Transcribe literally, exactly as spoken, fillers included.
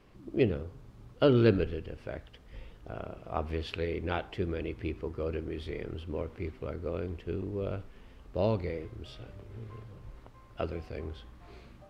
you know, a limited effect. Uh, obviously, not too many people go to museums. More people are going to uh, ball games and you know, other things.